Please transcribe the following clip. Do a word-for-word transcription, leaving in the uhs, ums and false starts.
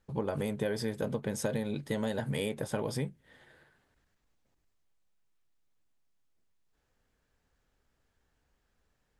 por la mente a veces de tanto pensar en el tema de las metas, algo así.